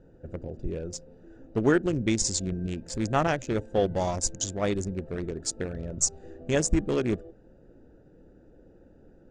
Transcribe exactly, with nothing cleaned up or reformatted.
difficulty is. The Weirdling Beast is unique, so he's not actually a full boss, which is why he doesn't get very good experience. He has the ability of